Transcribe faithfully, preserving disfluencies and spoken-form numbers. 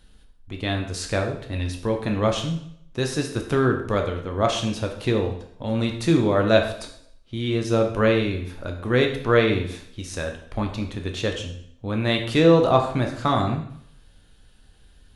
began the scout in his broken Russian. "This is the third brother the Russians have killed. Only two are left. He is a brave, a great brave," he said, pointing to the Chechen. "When they killed Ahmed Khan,